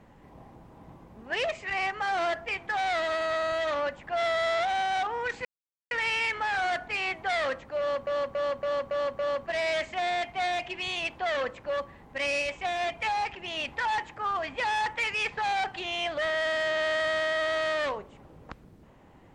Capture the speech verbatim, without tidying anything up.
Вышли мы ты, дочку, ушли мы ты, дочку, бу-бу-бу-бу-бу, пришите квіточку, пришите квіточку, взяти високий луч.